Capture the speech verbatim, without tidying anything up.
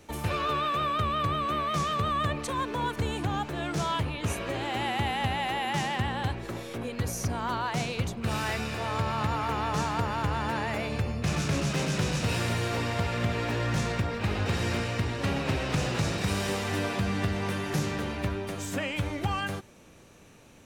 Phantom of the opera is there inside my mind. Sing one.